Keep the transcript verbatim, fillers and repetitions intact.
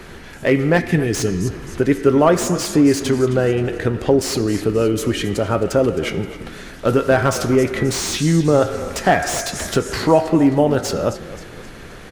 a mechanism that if the licence fee is to remain compulsory for those wishing to have a television, uh, that there has to be a consumer test to properly monitor